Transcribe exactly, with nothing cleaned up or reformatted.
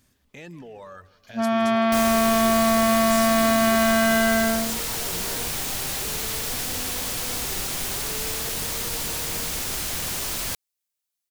And more as we talk